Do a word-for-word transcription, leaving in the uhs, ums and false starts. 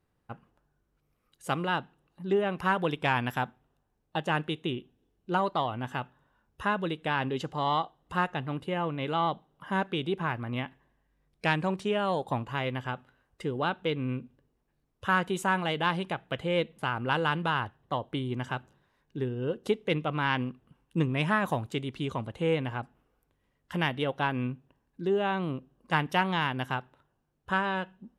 ครับสำหรับเรื่องภาคบริการนะครับอาจารย์ปิติเล่าต่อนะครับภาคบริการโดยเฉพาะภาคการท่องเที่ยวในรอบห้าปีที่ผ่านมาเนี้ยการท่องเที่ยวของไทยนะครับถือว่าเป็นภาคที่สร้างรายได้ให้กับประเทศสามล้านล้านบาทต่อปีนะครับหรือคิดเป็นประมาณหนึ่งในห้าของ จี ดี พี ของประเทศนะครับขณะเดียวกันเรื่องการจ้างงานนะครับภาค